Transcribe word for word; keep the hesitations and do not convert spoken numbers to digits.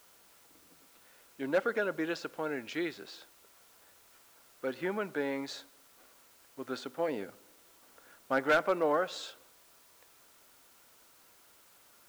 You're never going to be disappointed in Jesus. But human beings will disappoint you. My grandpa Norris